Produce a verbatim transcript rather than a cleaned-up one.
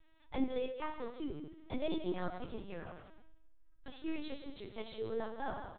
and the apple too, and anything else we can hear of. But here's your sister said she will love love.